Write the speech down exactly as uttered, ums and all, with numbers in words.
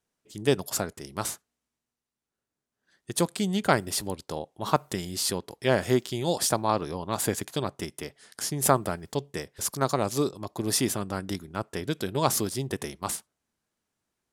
近で残されています。直近にかいで絞ると はってんいち 勝とやや平均を下回るような成績となっていて、新三段にとって少なからず苦しい三段リーグになっているというのが数字に出ています。